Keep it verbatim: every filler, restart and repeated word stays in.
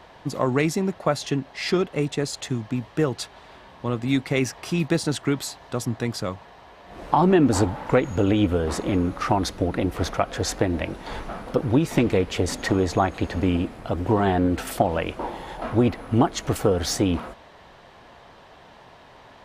are raising the question, should H S two be built? One of the U K's key business groups doesn't think so. Our members are great believers in transport infrastructure spending, but we think H S two is likely to be a grand folly. We'd much prefer to see